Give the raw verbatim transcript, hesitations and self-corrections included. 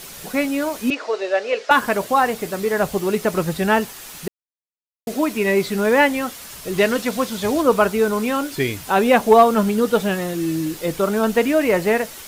Eugenio, hijo de Daniel Pájaro Juárez, que también era futbolista profesional de Jujuy, tiene diecinueve años. El de anoche fue su segundo partido en Unión. Sí. Había jugado unos minutos en el, el torneo anterior y ayer